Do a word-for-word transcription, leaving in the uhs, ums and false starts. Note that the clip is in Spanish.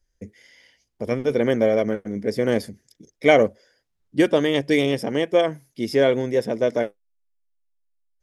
Bastante tremenda, la verdad, me, me impresiona eso. Claro, yo también estoy en esa meta. Quisiera algún día saltar